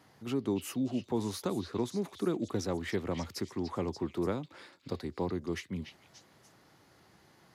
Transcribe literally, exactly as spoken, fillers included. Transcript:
Także do odsłuchu pozostałych rozmów, które ukazały się w ramach cyklu Halo Kultura. Do tej pory gośćmi